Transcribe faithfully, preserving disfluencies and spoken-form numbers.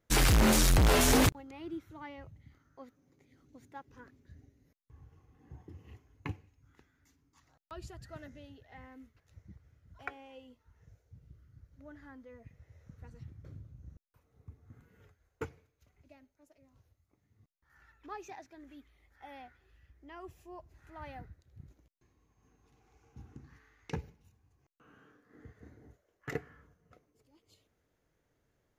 I nearly fly out of, of that pack. Guys, that's going to be um, a one-hander. Press it. Again, press it again. My set is going to be uh, no foot fly out. Sketch.